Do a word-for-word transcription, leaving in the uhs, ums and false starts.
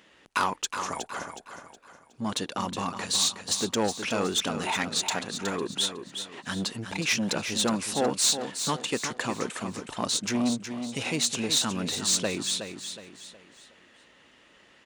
"Out, Croaker," muttered Arbarchus as the door closed on the hag's tattered robes, and, impatient of his own thoughts, not yet recovered from the past dream, he hastily summoned his slaves.